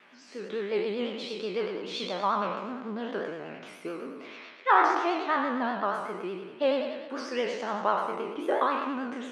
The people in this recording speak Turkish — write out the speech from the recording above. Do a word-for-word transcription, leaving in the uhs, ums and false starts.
sürdürülebilir bir şekilde bu işi devam ettim. Bunları da denemek istiyorum. Birazcık hem kendimden bahsedeyim, hem bu süreçten bahsedeyim. Bizi aydınlatırsın.